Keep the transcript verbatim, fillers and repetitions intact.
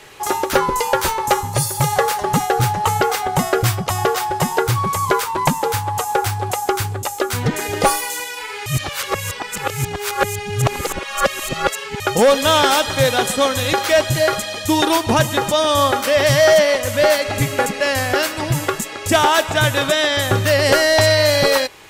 ओ ना तेरा सुन के ते दूरों भज पांदे वेख के तैनू चा चढ़वे दे।